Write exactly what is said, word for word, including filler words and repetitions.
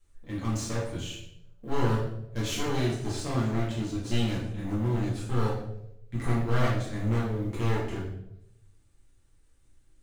and unselfish. Or, as surely as the sun reaches its zenith and the moon its full, become wise and noble in character.